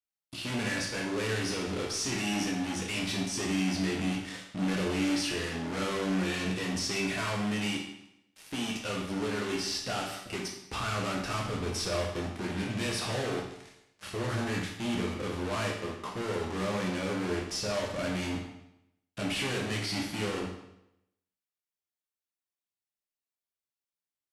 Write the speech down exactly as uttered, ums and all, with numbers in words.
human aspect, layers of, of cities and these ancient cities, maybe Middle East or in Rome, and, and seeing how many feet of literally stuff gets piled on top of itself, and this whole four hundred feet of, of life, of coral growing over itself. I mean, I'm sure it makes you feel